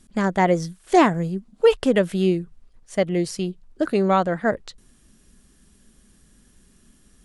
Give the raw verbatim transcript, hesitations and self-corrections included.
"Now that is very wicked of you," said Lucy, looking rather hurt.